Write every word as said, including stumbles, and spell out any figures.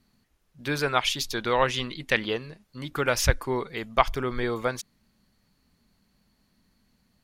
Deux anarchistes d'origine italienne, Nicola Sacco et Bartolomeo Vanzetti,